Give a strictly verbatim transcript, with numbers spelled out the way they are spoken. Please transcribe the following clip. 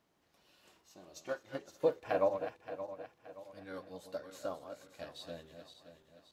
So I'm going to start to hit the foot pedal, and it will start sewing. Okay, so yes, yes.